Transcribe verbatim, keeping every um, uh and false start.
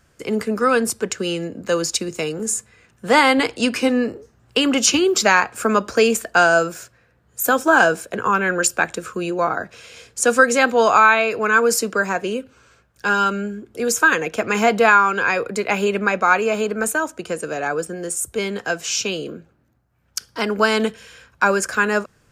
incongruence between those two things, then you can aim to change that from a place of self-love and honor and respect of who you are. So for example, I, when I was super heavy, um, it was fine. I kept my head down. I did, I hated my body. I hated myself because of it. I was in this spin of shame. And when I was kind of